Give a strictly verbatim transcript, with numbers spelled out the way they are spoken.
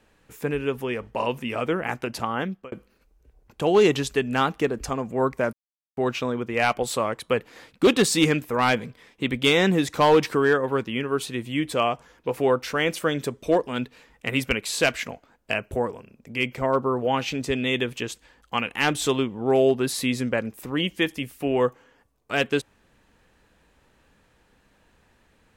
definitively above the other at the time, but Toglia just did not get a ton of work that fortunately with the Apple Sox, but good to see him thriving. He began his college career over at the University of Utah before transferring to Portland, and he's been exceptional at Portland. The Gig Harbor, Washington native just on an absolute roll this season, batting three fifty-four at this